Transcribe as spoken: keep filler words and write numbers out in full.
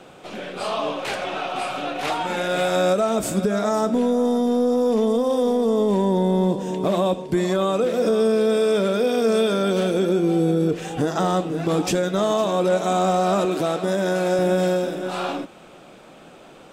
رفتم آب بیاره اما کنار القمه